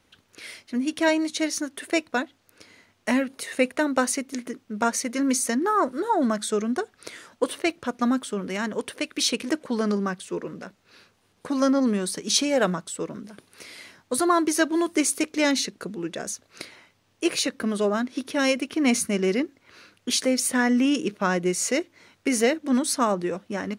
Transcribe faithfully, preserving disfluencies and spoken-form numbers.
Şimdi hikayenin içerisinde tüfek var. Eğer tüfekten bahsedildi, bahsedilmişse ne, ne olmak zorunda? O tüfek patlamak zorunda. Yani o tüfek bir şekilde kullanılmak zorunda. Kullanılmıyorsa işe yaramak zorunda. O zaman bize bunu destekleyen şıkkı bulacağız. İlk şıkkımız olan hikayedeki nesnelerin işlevselliği ifadesi bize bunu sağlıyor. Yani